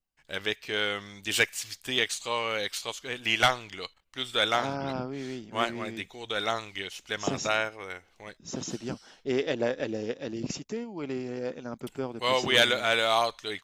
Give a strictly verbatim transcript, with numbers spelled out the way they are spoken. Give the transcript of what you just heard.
avec euh, des activités extra, extra, les langues, là. Plus de langues. Ah oui, oui. oui, ouais, oui, ouais, oui. Des cours de langue supplémentaires. Ça, euh, ouais. Ça c'est bien. Et elle, a, elle, est, elle est excitée ou elle, est, elle a un peu peur de passer? Oh, oui, elle a, elle a hâte. Là.